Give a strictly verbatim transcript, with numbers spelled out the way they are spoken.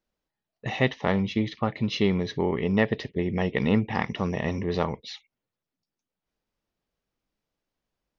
The headphones used by consumers will inevitably make an impact on their end results.